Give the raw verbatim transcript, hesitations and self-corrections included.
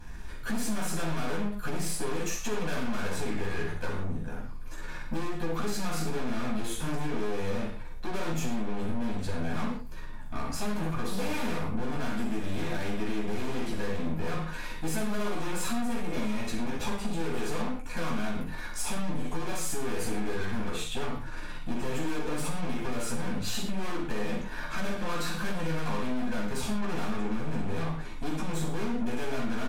크리스마스라는 말은 그리스도의 축전이라는 말에서 유래를 했다고 합니다. 근데 또 크리스마스 그러면 예수 탄생 외에 또 다른 주인공이 한 명 있잖아요. 어, 산타클로스예요. 모든 아기들이 아이들이 매일 기다리는데요. 이 산타클로스는 삼 세기경에 지금의 터키 지역에서 태어난 성 니콜라스에서 유래를 한 것이죠. 이 대주교였던 성 니콜라스는 십이월 때 한 해 동안 착한 일을 한 어린이들한테 선물을 나눠주곤 했는데요. 이 풍습을 네덜란드나